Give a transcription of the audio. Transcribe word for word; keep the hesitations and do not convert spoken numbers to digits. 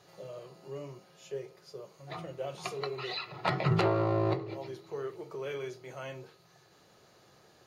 uh, room shake. So let me turn it down just a little bit. All these poor ukuleles behind